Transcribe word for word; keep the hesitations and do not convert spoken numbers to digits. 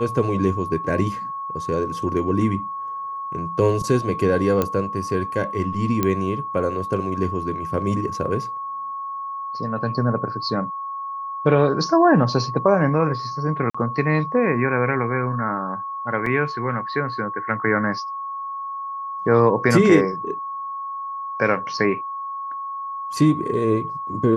no está muy lejos de Tarija, o sea, del sur de Bolivia. Entonces me quedaría bastante cerca el ir y venir para no estar muy lejos de mi familia, ¿sabes? Sí, no te entiendo a la perfección. Pero está bueno, o sea, si te pagan en dólares y estás dentro del continente, yo la verdad lo veo una maravillosa y buena opción, siéndote franco y honesto. Yo opino Sí, que, pero pues, sí, sí, eh, pero